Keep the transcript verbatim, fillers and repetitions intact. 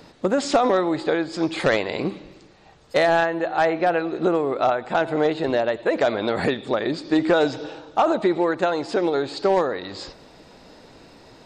Well, this summer we started some training, and I got a little uh, confirmation that I think I'm in the right place because other people were telling similar stories.